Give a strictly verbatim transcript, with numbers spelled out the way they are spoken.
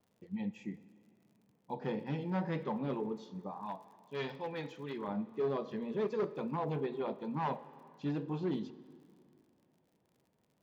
里面去。OK， 哎，应该可以懂那个逻辑吧？哦，所以后面处理完丢到前面，所以这个等号特别重要。等号其实不是以前